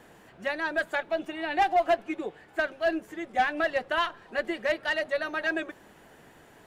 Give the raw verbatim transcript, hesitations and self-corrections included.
જેને અમે સરપંચ શ્રીને અનેક વખત કીધું, સરપંચ શ્રી ધ્યાનમાં લેતા નથી. ગઈકાલે જેના માટે અમે